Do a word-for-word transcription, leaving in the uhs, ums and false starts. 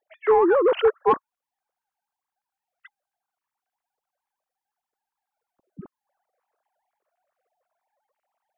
Je regarde à chaque fois.